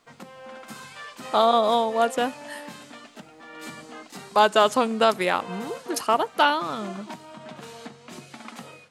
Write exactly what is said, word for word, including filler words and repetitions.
어, 어, 맞아. 맞아, 정답이야. 음, 잘한다.